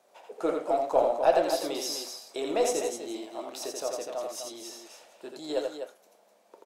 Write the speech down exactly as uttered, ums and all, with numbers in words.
que quand, quand Adam Smith émet cette idée en mille sept cent soixante-seize de dire